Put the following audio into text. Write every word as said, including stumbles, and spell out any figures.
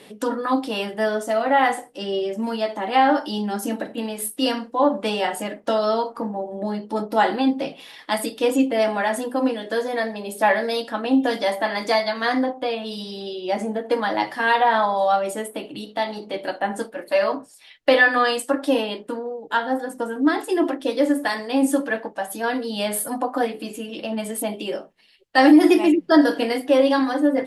turno que es de doce horas es muy atareado y no siempre tienes tiempo de hacer todo como muy puntualmente. Así que si te demoras cinco minutos en administrar los medicamentos, ya están allá llamándote y haciéndote mala cara o a veces te gritan y te tratan súper feo. Pero no es porque tú hagas las cosas mal, sino porque ellos están en su preocupación y es un poco difícil en ese sentido. También es difícil Claro. cuando tienes que, digamos, hacer